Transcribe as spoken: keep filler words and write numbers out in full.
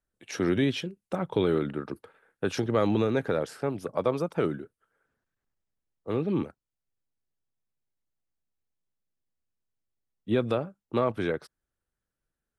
Çürüdüğü için daha kolay öldürürüm. Ya çünkü ben buna ne kadar sıksam adam zaten ölüyor. Anladın mı? Ya da ne yapacaksın?